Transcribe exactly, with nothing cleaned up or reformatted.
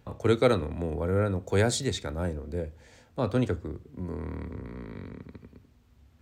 これからのもう我々の肥やしでしかないので、まあ、とにかくうーん